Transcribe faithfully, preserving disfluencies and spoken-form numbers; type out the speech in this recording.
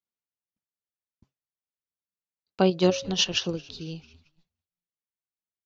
Пойдешь на шашлыки.